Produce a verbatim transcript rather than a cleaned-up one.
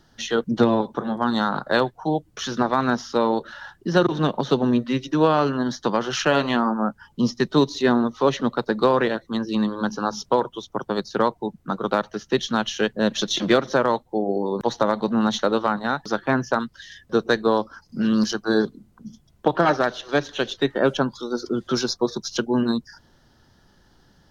się do promowania Ełku przyznawane są zarówno osobom indywidualnym, stowarzyszeniom, instytucjom w ośmiu kategoriach, między innymi mecenas sportu, sportowiec roku, nagroda artystyczna czy przedsiębiorca roku, postawa godna naśladowania. Zachęcam do tego, żeby pokazać, wesprzeć tych Ełczan, którzy w sposób szczególny